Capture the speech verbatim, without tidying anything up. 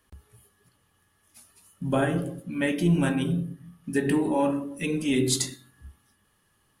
By making money, the two are engaged.